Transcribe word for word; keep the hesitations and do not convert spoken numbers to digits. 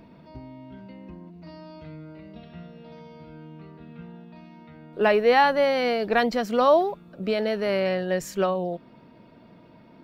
La idea de Granja Slow viene del slow.